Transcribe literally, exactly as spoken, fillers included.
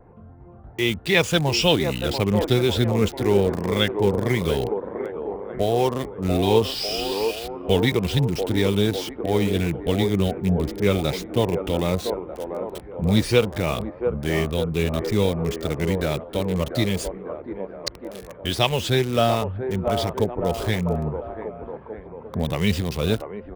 ¿Y qué hacemos hoy? Ya saben ustedes, en nuestro recorrido por los polígonos industriales, hoy en el polígono industrial Las Tórtolas, muy cerca de donde nació nuestra querida Toni Martínez. Estamos en la empresa Coprogen, como también hicimos ayer,